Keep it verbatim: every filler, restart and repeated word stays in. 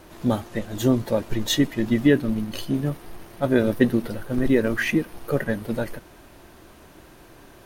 Ma appena giunto al principio di via Domenichino aveva veduto la cameriera uscir correndo dal caffè.